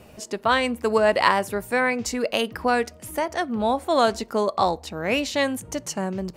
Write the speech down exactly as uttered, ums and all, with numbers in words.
which defines the word as referring to a, quote, set of morphological alterations determined